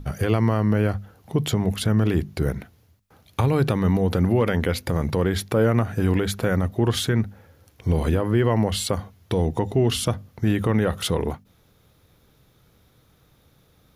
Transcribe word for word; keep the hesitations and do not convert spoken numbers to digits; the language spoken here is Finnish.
elämäämme ja kutsumukseemme liittyen. Aloitamme muuten vuoden kestävän todistajana ja julistajana kurssin Lohjan Vivamossa toukokuussa viikon jaksolla.